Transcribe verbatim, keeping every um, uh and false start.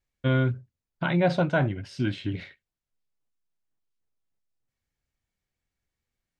嗯，它应该算在你们市区。